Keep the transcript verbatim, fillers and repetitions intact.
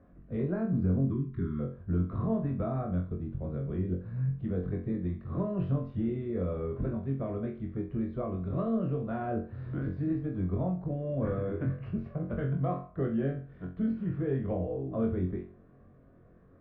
Et là, nous avons donc euh, le grand débat, mercredi trois avril, qui va traiter des grands chantiers euh, présentés par le mec qui fait tous les soirs le grand journal. Oui. C'est une espèce de grand con euh, qui s'appelle Marc Collienne. Tout ce qu'il fait est grand. Ah ouais, il fait.